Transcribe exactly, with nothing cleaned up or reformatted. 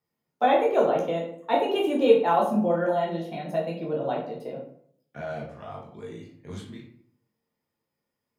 But I think you'll like it. I think if you gave Alice in Borderland a chance, I think you woulda liked it too. Uh, probably. It was pretty